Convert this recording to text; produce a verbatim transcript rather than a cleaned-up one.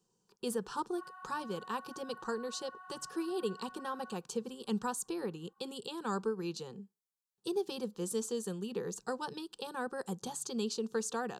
is a public-private academic partnership that's creating economic activity and prosperity in the Ann Arbor region. Innovative businesses and leaders are what make Ann Arbor a destination for startups